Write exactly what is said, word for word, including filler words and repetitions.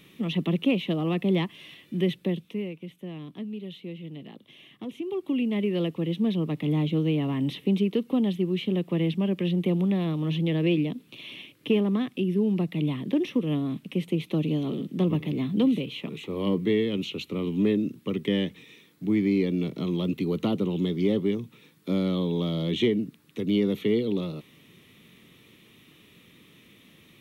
no sé per què, això del bacallà desperta aquesta admiració general. El símbol culinari de la Quaresma és el bacallà, ja ho deia abans. Fins i tot quan es dibuixa la Quaresma representem una, una senyora vella que a la mà hi du un bacallà. D'on surt aquesta història del, del bacallà? D'on ve això? Això ve ancestralment perquè, vull dir, en, en l'antiguitat, en el medieval, eh, la gent tenia de fer la...